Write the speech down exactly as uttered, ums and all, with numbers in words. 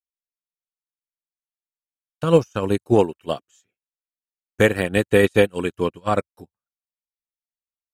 Talossa oli kuollut lapsi. Perheen eteiseen oli tuotu arkku.